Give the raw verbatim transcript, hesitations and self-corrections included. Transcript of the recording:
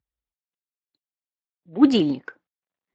Будильник.